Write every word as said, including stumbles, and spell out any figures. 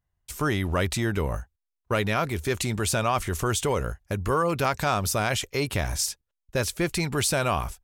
Free right to your door. Right now, get fifteen percent off your first order at burrow.com slash ACAST. That's fifteen percent off,